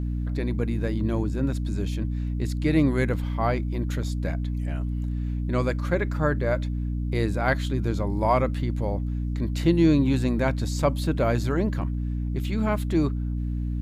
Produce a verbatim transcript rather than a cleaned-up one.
anybody that you know is in this position is getting rid of high interest debt. Yeah. You know, that credit card debt is actually, there's a lot of people continuing using that to subsidize their income. If you have to